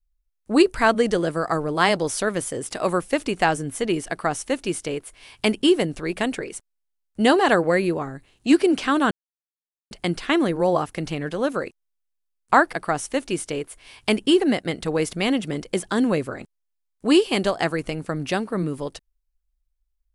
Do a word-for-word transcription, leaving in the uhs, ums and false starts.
We proudly deliver our reliable services to over fifty thousand cities across fifty states and even three countries. No matter where you are, you can count on and timely roll-off container delivery. Arc across fifty states and even commitment to waste management is unwavering. We handle everything from junk removal to